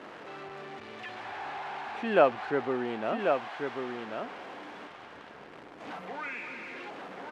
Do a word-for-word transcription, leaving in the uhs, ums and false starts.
Club Crib Arena. Club Crib Arena.